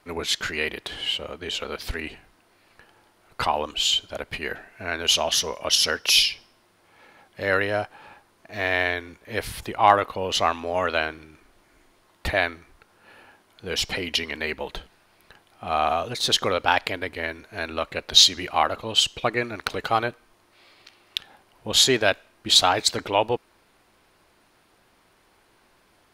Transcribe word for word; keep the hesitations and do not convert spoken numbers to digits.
it was created. So these are the three columns that appear, and there's also a search area, and if the articles are more than ten, there's paging enabled. Uh, let's just go to the back end again and look at the C V Articles plugin and click on it. We'll see that besides the global